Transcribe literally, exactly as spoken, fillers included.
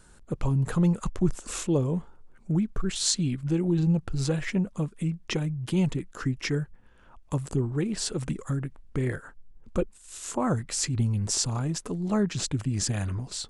Upon coming up with the floe, we perceived that it was in the possession of a gigantic creature of the race of the Arctic bear, but far exceeding in size the largest of these animals.